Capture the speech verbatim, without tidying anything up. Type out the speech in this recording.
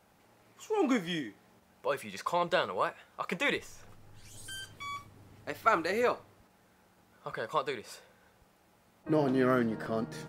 What's wrong with you? Both of you just calm down, alright? I can do this. Hey fam, they're here. Okay, I can't do this. Not on your own, you can't.